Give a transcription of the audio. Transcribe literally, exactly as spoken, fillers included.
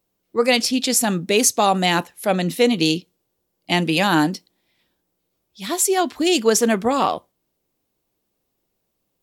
We're going to teach you some baseball math from infinity and beyond. Yasiel Puig was in a brawl.